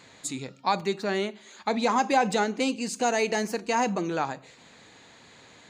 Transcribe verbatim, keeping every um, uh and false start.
सी है, आप देख रहे हैं। अब यहाँ पे आप जानते हैं कि इसका राइट आंसर क्या है, बंगला है।